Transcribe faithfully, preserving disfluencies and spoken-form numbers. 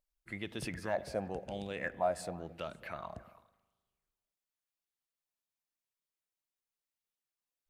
You can get this exact symbol only at my symbol dot com.